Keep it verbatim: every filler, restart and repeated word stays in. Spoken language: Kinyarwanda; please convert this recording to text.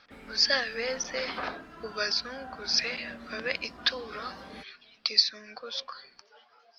Uzabeze ubazunguze babe ituro rizunguzwa